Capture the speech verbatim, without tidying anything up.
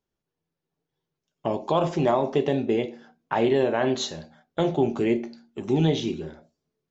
El cor final té també aire de dansa, en concret d'una giga.